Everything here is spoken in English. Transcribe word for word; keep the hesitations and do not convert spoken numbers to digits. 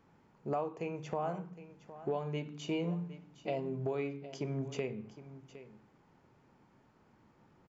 Lau Teng Chuan, Wong Lip Chin, and Boey Kim Cheng.